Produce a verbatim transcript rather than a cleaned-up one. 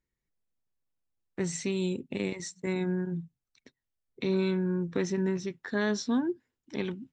Pues sí, este, mm, em, pues en ese caso, el